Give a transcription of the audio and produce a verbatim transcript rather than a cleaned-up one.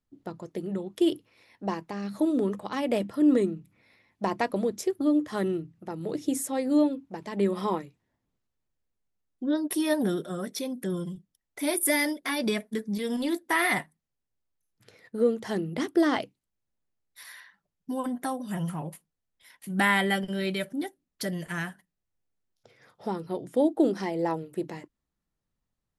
và có tính đố kỵ. Bà ta không muốn có ai đẹp hơn mình. Bà ta có một chiếc gương thần và mỗi khi soi gương, bà ta đều hỏi: Gương kia ngự ở trên tường, thế gian ai đẹp được dường như ta? Gương thần đáp lại: Muôn tâu hoàng hậu, bà là người đẹp nhất trần ạ. Hoàng hậu vô cùng hài lòng vì bà